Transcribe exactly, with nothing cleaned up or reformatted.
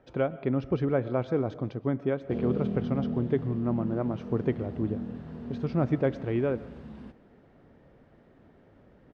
Demuestra que no es posible aislarse de las consecuencias de que otras personas cuenten con una moneda más fuerte que la tuya. Esto es una cita extraída de